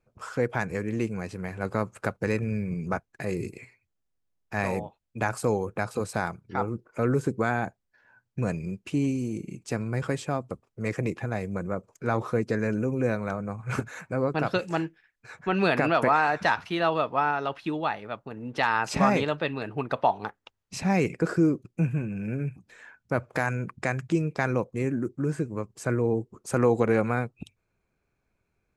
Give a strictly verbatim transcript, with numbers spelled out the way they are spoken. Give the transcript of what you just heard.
เคยผ่านเอลเดนริงมาใช่ไหมแล้วก็กลับไปเล่นบัตรไอไอโซดาร์กโซดาร์กโซสามแล้วครับแล้วรู้สึกว่าเหมือนพี่จะไม่ค่อยชอบแบบเมคานิกเท่าไหร่เหมือนแบบเราเคยเจริญรุ่งเรืองแล้วเนาะแล้วก็กลับมันคือมันมันเหมือนกลับไปแบบว่าจากที่เราแบบว่าเราพิ้วไหวแบบเหมือนนินจาตอใช่ นนี้เราเป็นเหมือนหุ่นกระป๋องอะใช่ก็คืออือหือแบบการการกิ้งการหลบนี่รู้รู้สึกแบบสโลสโลกว่าเดิมมาก